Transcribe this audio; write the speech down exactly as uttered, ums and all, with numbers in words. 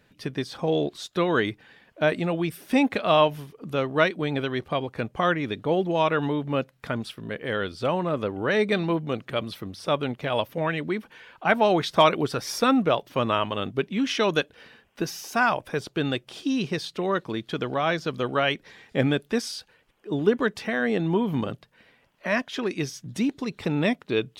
to this whole story. Uh, you know, we think of the right wing of the Republican Party. The Goldwater movement comes from Arizona. The Reagan movement comes from Southern California. We've I've always thought it was a Sunbelt phenomenon, but you show that the South has been the key historically to the rise of the right, and that this libertarian movement actually is deeply connected